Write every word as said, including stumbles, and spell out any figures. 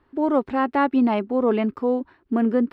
बर'फ्रा दाबिनाय बर'लेण्डखौ मोनगोन